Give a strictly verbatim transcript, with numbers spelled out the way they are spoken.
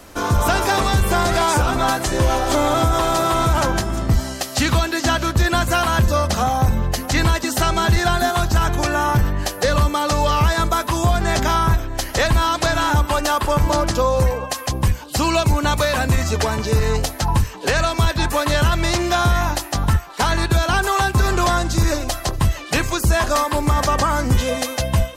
Sanga wasanga chikondi chatu tinasala toka chinachisamalira lelo chakula lelo maluwa ayamba kuoneka ena abwera haponyapo moto zulo munabwera ndichi kwanje lelo matiponyera minga kalidwela nula ntundu wanje ndifuseka mumaba banje